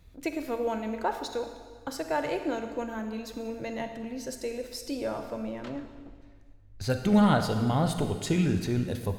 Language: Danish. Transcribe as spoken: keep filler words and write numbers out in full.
Det kan forbrugeren nemlig godt forstå. Og så gør det ikke noget, at du kun har en lille smule, men at du lige så stille stiger og får mere og mere. Så du har altså meget stor tillid til, at